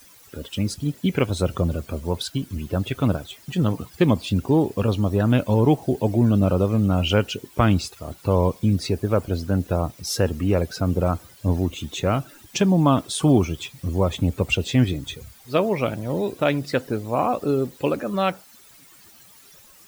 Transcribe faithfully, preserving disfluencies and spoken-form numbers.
Perczyński i profesor Konrad Pawłowski. Witam Cię, Konradzie. Dzień dobry. W tym odcinku rozmawiamy o Ruchu Ogólnonarodowym na Rzecz Państwa. To inicjatywa prezydenta Serbii Aleksandra Vučića. Czemu ma służyć właśnie to przedsięwzięcie? W założeniu ta inicjatywa polega na